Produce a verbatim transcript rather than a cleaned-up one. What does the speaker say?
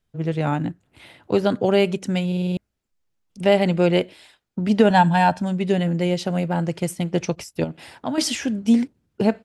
olabilir yani. O yüzden oraya gitmeyi ve hani böyle bir dönem hayatımın bir döneminde yaşamayı ben de kesinlikle çok istiyorum. Ama işte şu dil hep